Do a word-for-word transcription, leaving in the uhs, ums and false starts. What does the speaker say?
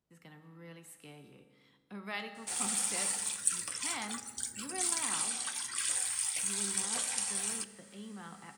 is going to really scare you. A radical concept, you can, you're allowed, you're allowed to delete the email at